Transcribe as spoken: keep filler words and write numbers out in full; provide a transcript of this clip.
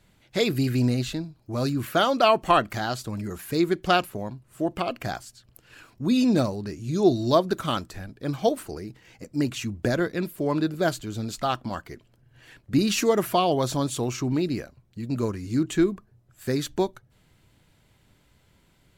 Hey, V V Nation. Well, you found our podcast on your favorite platform for podcasts. We know that you'll love the content, and hopefully it makes you better informed investors in the stock market. Be sure to follow us on social media. You can go to YouTube, Facebook,